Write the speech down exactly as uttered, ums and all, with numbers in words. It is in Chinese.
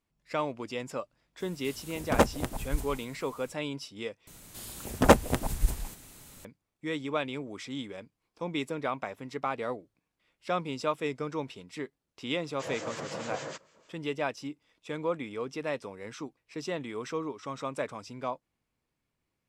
商务部监测，春节七天假期，全国零售和餐饮企业约一万零五十亿元，同比增长百分之八点五。商品消费更重品质，体验消费更受青睐。春节假期，全国旅游接待总人数实现旅游收入双双再创新高。